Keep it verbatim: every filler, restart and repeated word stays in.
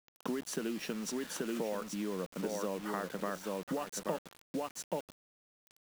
Grid Solutions, Grid Solutions for Europe, and this is all part of our What's Up, What's Up